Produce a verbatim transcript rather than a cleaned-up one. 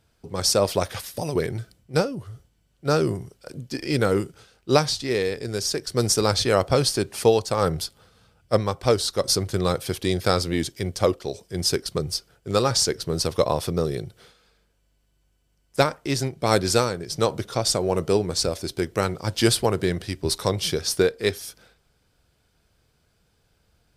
myself like a following. No, no. You know, last year, in the six months of last year, I posted four times and my posts got something like fifteen thousand views in total in six months. In the last six months, I've got half a million. That isn't by design. It's not because I want to build myself this big brand. I just want to be in people's conscious that if